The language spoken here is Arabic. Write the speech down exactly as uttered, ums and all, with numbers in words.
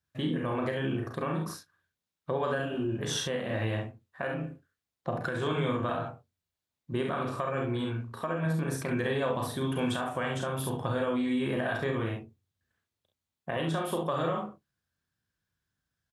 فيه اللي هو مجال الإلكترونيكس، هو ده ال- الشائع يعني. حلو. طب كجونيور بقى، بيبقى متخرج مين؟ متخرج ناس من اسكندرية وأسيوط ومش عارف وعين شمس والقاهرة وي وي إلى آخره يعني. عين شمس والقاهرة